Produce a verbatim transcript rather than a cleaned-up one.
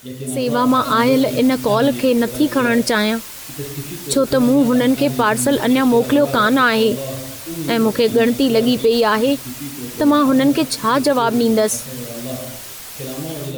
सेवा मां आयल इन कॉल खे नथी खणणु चाहियां छो त मूं हुननि खे पार्सल अञा मोकिलियो कान आहे ऐं मूंखे ॻणती लॻी पई आहे त मां हुननि खे छा जवाबु ॾींदसि।